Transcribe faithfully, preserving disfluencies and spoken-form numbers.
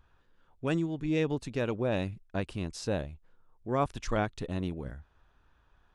When you will be able to get away, I can't say. We're off the track to anywhere.